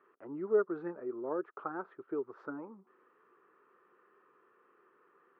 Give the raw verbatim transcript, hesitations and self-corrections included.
and you represent a large class who feel the same?